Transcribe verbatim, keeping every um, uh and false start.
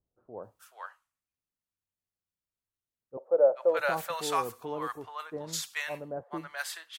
Four. Four. They'll put a, They'll philosophical, put a philosophical or political, or political spin, spin on the message, on the message